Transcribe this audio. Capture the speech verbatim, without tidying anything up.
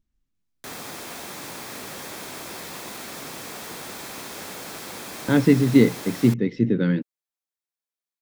Ah, sí, sí, sí, existe, existe también.